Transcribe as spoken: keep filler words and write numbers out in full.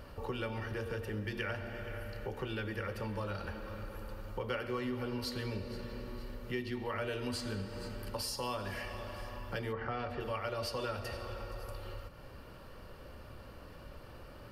كل محدثة بدعة وكل بدعة ضلالة. وبعد، أيها المسلمون، يجب على المسلم الصالح أن يحافظ على صلاته